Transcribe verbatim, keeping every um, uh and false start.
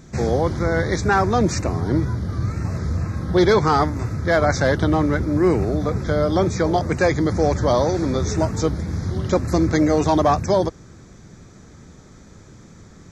Uh, it's now lunchtime. We do have, dare I say it, an unwritten rule that uh, lunch shall not be taken before twelve, and there's lots of tub thumping goes on about twelve.